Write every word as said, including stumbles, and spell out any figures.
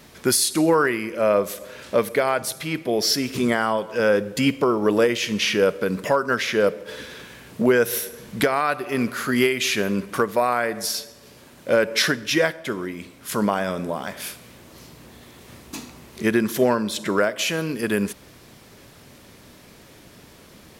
The story of, of God's people seeking out a deeper relationship and partnership with God in creation provides a trajectory for my own life. It informs direction. It informs